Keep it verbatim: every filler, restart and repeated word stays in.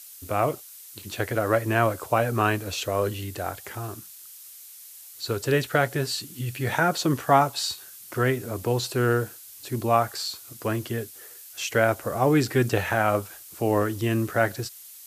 about. You can check it out right now at quiet mind astrology dot com. So today's practice, if you have some props, great, a bolster, two blocks, a blanket, a strap are always good to have for yin practice.